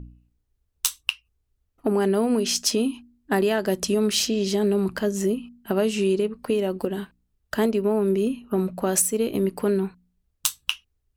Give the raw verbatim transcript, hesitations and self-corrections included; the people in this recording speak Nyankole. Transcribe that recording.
Omwana w'omwishiki ari ahagati y'omushaija n'omukazi abajwaire ebirikwiragura kandi bombi bamukwatsire emikono.